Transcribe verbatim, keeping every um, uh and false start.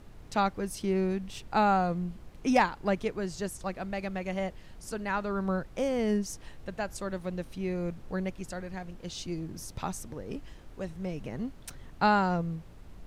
talk was huge. Um, yeah, like it was just like a mega, mega hit. So now the rumor is that that's sort of when the feud, where Nicki started having issues possibly with Megan. Um,